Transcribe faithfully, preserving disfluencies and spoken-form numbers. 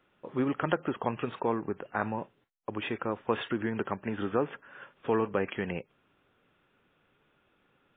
We will conduct this conference call with Amar Abhishekar first reviewing the company's results, followed by Q and A.